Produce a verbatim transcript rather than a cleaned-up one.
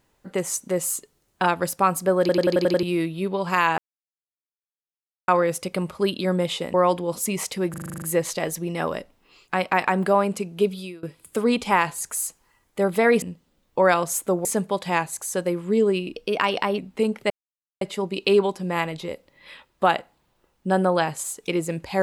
this this uh, responsibility to you, you will have hours to complete your mission. The world will cease to exist as we know it. I, I, I'm going to give you three tasks. They're very, or else the simple tasks. So they really, I, I think that, that you'll be able to manage it. But nonetheless, it is imperative